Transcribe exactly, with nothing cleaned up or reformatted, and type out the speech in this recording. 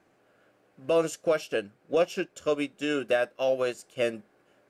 Bonus question. What should Toby do that always can